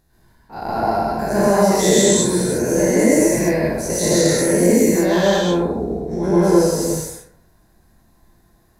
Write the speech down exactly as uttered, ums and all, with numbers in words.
Казалось, все